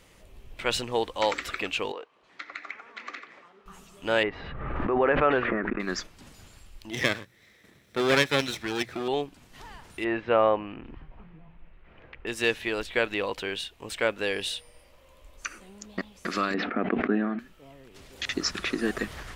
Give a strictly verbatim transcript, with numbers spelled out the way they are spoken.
Press and hold Alt to control it. Nice. But what I found is happiness. Yeah. But what I found is really cool is um is if here, let's grab the altars. Let's grab theirs. Vi is probably on. She's she's right there.